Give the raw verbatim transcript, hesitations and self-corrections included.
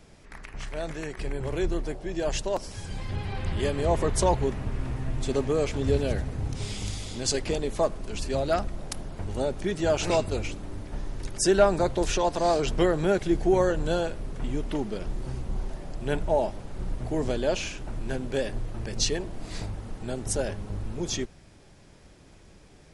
Shpendi, kemi vërritur tek pyetja shtatë. Jemi afër cakut që të bëhesh milioner. Nëse keni fat, është fjala. Dhe pyetja shtatë është: cila nga këto fshatra është bërë më klikuar në YouTube? Nën A, kurve lesh, nën B, peqin, nën C, muçi